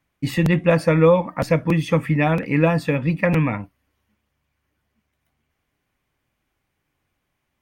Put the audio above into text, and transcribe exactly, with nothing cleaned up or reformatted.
Il se déplace alors à sa position finale et lance un ricanement.